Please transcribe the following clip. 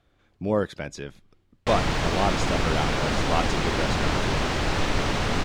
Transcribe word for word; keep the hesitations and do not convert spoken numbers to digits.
more expensive, but a lot of stuff around us, lots of good restaurants.